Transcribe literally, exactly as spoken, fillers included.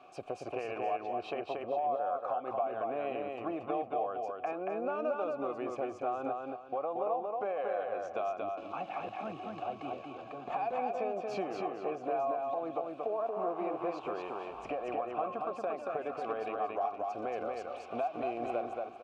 Sophisticated Watching the Shape of Water, Call Me By Your Name, Three Billboards, and none of those movies has done what A Little Bear has done. I have a great idea. Paddington two is now only the fourth movie in history to get a one hundred percent critics rating on Rotten Tomatoes, and that means that